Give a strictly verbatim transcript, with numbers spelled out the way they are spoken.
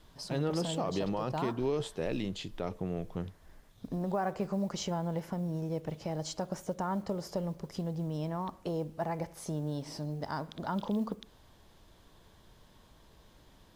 Eh, non lo so, abbiamo anche due ostelli in città comunque. Guarda che comunque ci vanno le famiglie, perché la città costa tanto, l'ostello un pochino di meno, e ragazzini hanno comunque